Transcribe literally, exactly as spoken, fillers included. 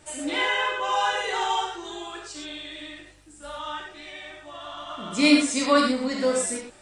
День сегодня выдался